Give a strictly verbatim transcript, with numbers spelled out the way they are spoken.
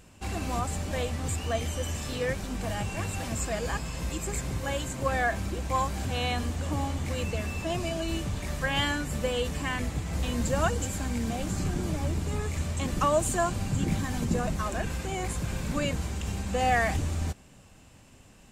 The most famous places here in Caracas, Venezuela. It's a place where people can come with their family, friends, they can enjoy this amazing nature, and also they can enjoy other things with their